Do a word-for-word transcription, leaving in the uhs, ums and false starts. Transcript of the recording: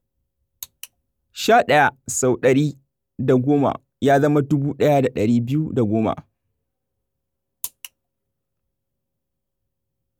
Sha ɗaya sau ɗari da goma ya zama dubu ɗaya da ɗari biyu da goma.